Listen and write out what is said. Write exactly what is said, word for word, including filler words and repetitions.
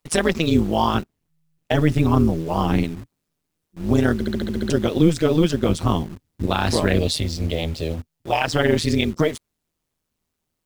It's everything you want, everything on the line. Winner, loser, loser goes home. Last Bro. regular season game, too. Last regular season game. Great.